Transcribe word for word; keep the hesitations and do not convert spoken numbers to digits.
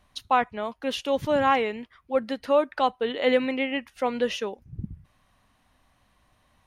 partner Christopher Ryan were the third couple eliminated from the show.